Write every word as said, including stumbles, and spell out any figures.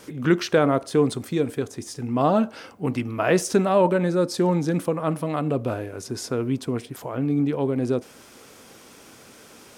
Glückssterne-Aktion zum vierundvierzigsten Mal und die meisten Organisationen sind von Anfang an dabei. Es ist wie zum Beispiel vor allen Dingen die Organisation